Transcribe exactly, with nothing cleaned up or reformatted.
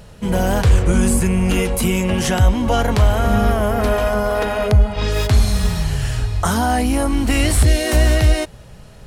Өзіңе тең жан бар ма? Айым десе